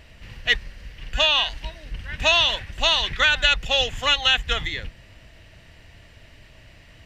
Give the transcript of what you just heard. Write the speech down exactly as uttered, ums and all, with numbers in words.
Hey, Paul, Paul, Paul, grab that pole front left of you.